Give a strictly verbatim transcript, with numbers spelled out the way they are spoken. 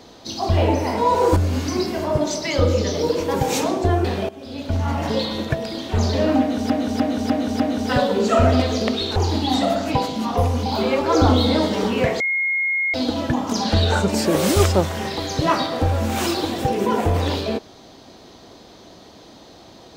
Oké, okay, kijk. Ik heb al een speeltje erin. Je laat je handen. Je kan dan heel beheersen. Dat is heel zo. Ja.